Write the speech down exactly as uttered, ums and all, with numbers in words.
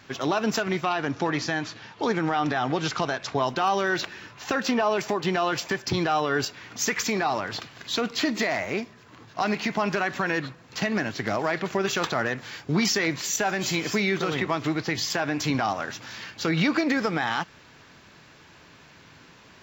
eleven seventy-five and forty cents. We'll even round down. We'll just call that twelve dollars, thirteen dollars, fourteen dollars, fifteen dollars, sixteen dollars. So today, on the coupon that I printed ten minutes ago, right before the show started, we saved seventeen. If we use those coupons, we would save seventeen dollars. So you can do the math.